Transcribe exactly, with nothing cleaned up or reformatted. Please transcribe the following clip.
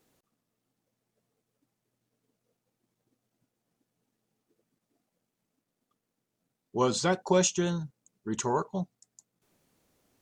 Was that question rhetorical?